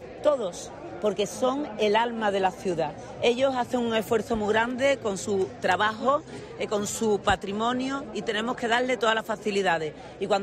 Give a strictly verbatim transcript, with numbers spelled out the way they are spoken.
Todos, porque son el alma de la ciudad. Ellos hacen un esfuerzo muy grande con su trabajo, eh, con su patrimonio, y tenemos que darle todas las facilidades. Y cuando